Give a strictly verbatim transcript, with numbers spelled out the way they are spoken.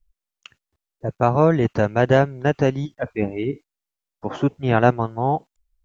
La parole est à Madame Nathalie Appéré, pour soutenir l'amendement